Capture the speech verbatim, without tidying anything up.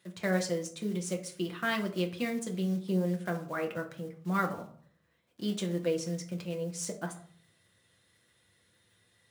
of terraces two to six feet high with the appearance of being hewn from white or pink marble, each of the basins containing a